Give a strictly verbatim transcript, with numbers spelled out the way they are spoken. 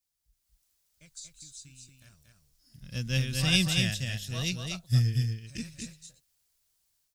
X Q C L. Uh, the same chat, actually.